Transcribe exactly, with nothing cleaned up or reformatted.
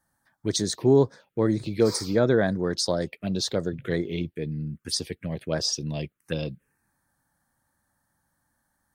which is cool. Or you could go to the other end where it's like undiscovered gray ape in Pacific Northwest and like the